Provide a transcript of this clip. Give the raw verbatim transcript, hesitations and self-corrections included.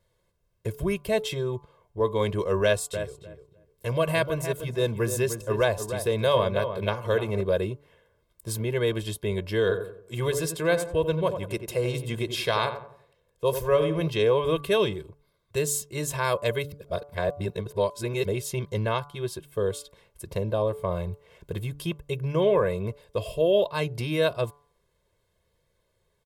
If we catch you, we're going to arrest you. And what happens if you then resist arrest? You say, no, I'm not, I'm not hurting anybody. This meter maid was just being a jerk. You resist arrest, well, then what? You get tased, you get shot. They'll throw you in jail or they'll kill you. This is how everything about boxing, it may seem innocuous at first. It's a ten dollars fine. But if you keep ignoring the whole idea of